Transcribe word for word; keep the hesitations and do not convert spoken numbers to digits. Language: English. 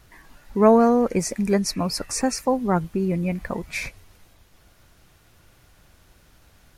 Rowell is England's most successful rugby union coach.